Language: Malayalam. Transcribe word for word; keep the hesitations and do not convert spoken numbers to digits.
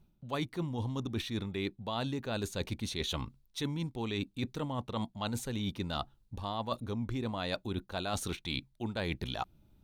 വൈക്കം മുഹമ്മദ് ബഷീറിന്റെ ബാല്യകാലസഖിക്ക് ശേഷം ചെമ്മീൻ പോലെ ഇത്രമാത്രം മനസ്സലിയിക്കുന്ന ഭാവഗംഭീരമായ ഒരു കലാസൃഷ്ടി ഉണ്ടായിട്ടില്ല